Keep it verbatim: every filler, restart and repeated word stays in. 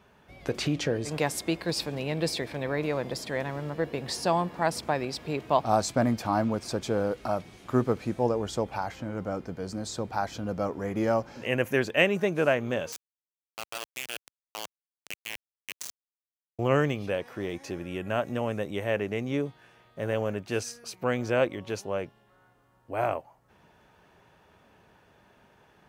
The teachers. And guest speakers from the industry, from the radio industry, and I remember being so impressed by these people. Uh, spending time with such a, a group of people that were so passionate about the business, so passionate about radio. And if there's anything that I miss, learning that creativity and not knowing that you had it in you, and then when it just springs out, you're just like, wow.